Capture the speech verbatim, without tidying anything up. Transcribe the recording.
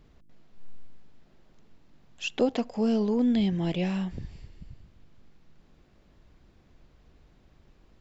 что такое лунные моря